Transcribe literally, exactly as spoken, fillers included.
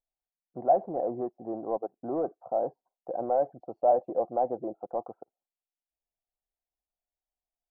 Im gleichen Jahr erhielt sie den Robert-Lewis-Preis der American Society of Magazine Photographers.